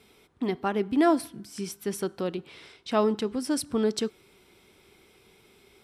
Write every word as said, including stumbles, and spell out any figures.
Ne pare bine, au zis țesătorii și au început să spună ce